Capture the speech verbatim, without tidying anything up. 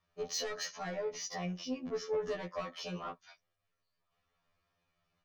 It shots fired Stanky before the record came up.